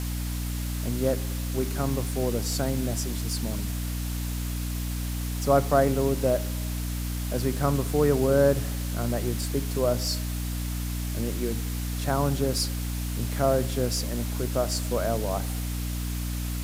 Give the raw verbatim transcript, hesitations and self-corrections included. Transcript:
And yet we come before the same message this morning. So I pray, Lord, that as we come before your word, um, that you would speak to us and that you would challenge us, encourage us, and equip us for our life.